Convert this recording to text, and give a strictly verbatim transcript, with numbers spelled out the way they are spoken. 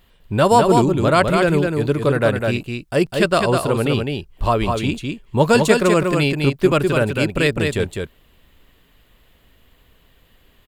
నవాబులు మరాఠీలను ఎదుర్కొనడానికి ఐఖ్యత అవసరమని భావించి మొఘల్ చక్రవర్తిని తృప్తిపరచడానికి ప్రయత్నించారు.